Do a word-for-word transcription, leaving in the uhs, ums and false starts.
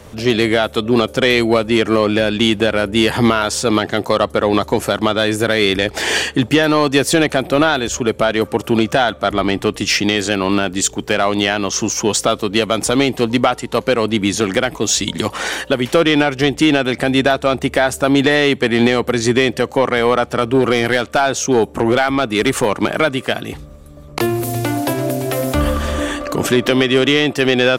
Oggi legato ad una tregua, a dirlo il leader di Hamas, manca ancora però una conferma da Israele. Il piano di azione cantonale sulle pari opportunità, il Parlamento ticinese non discuterà ogni anno sul suo stato di avanzamento, il dibattito ha però diviso il Gran Consiglio. La vittoria in Argentina del candidato anticasta Milei, per il neopresidente occorre ora tradurre in realtà il suo programma di riforme radicali. Il conflitto in Medio Oriente viene dato